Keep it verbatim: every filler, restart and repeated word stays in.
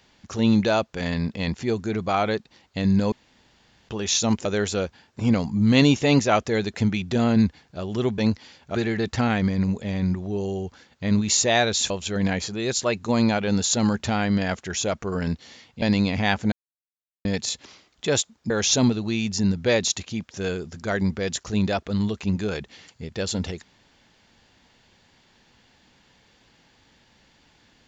cleaned up and, and feel good about it and know some there's a you know many things out there that can be done a little bit, a bit at a time, and and we'll and we satisfy ourselves very nicely. It's like going out in the summertime after supper and spending a half an hour. It's just there are some of the weeds in the beds to keep the the garden beds cleaned up and looking good. It doesn't take